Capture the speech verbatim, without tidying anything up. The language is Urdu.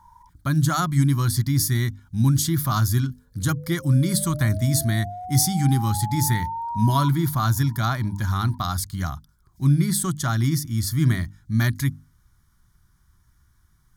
پنجاب یونیورسٹی سے منشی فاضل، جبکہ انیس سو تینتیس میں اسی یونیورسٹی سے مولوی فاضل کا امتحان پاس کیا۔ انیس سو چالیس عیسوی میں میٹرک